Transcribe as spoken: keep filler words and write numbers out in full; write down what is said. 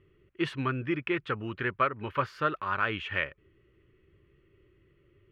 اس مندر کے چبوترے پر مفصل آرائش ہے۔